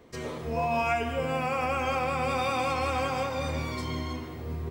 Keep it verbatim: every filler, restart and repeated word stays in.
Quiet.